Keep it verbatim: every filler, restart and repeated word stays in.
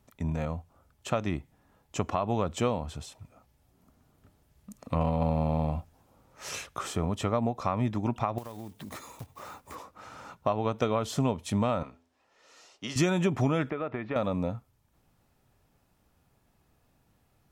있네요. 차디, 저 바보 같죠? 하셨습니다. 어, 글쎄요. 제가 뭐 감히 누구를 바보라고, 바보 같다고 할 수는 없지만, 이제는 좀 보낼 때가 되지 않았나?